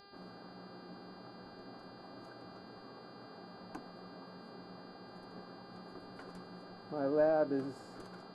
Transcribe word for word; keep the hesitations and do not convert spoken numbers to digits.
My lab is